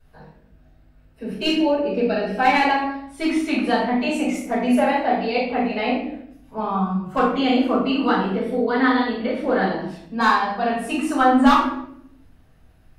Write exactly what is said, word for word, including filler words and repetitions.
fifty four, इथे परत फाय आला, सिक्स सिक्स जा thirty six, thirty seven, thirty eight, thirty nine, forty आणि फोर्टी वन, इथे वन आला आणि इथे फोर आला ना, परत सिक्स वन जा